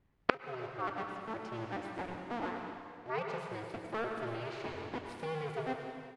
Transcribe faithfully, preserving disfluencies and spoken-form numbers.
Proverbs fourteen verse thirty-four. Righteousness exalts a nation, but sin is a